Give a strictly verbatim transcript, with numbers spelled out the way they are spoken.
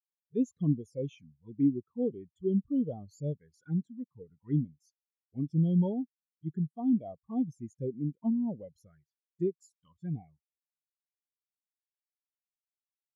This conversation will be recorded to improve our service and to record agreements. Want to know more? You can find our privacy statement on our website, dix dot n l.